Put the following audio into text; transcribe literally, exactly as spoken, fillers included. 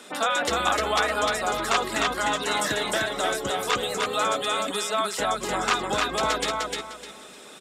All the white house, I'm cocaine, probably ten bad dogs. Put me in the lobby, he was all talking, hot boy Bobby.